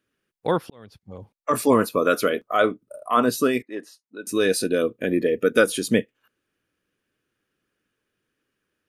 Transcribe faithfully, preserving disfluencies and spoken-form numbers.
Or Florence Poe. Or Florence Poe, that's right. I honestly, it's it's Léa Seydoux any day, but that's just me.